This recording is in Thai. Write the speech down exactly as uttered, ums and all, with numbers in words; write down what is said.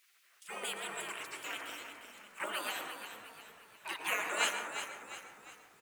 พรุ่งนี้เป็นวันราชการรู้หรือยังหยุดยาวด้วย